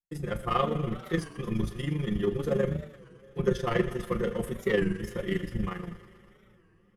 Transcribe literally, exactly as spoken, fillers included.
Diese Erfahrungen mit Christen und Muslimen in Jerusalem unterscheiden sich von der offiziellen israelischen Meinung.